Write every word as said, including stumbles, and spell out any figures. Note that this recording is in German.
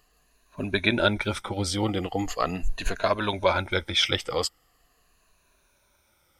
Von Beginn an griff Korrosion den Rumpf an, die Verkabelung war handwerklich schlecht ausgeführt.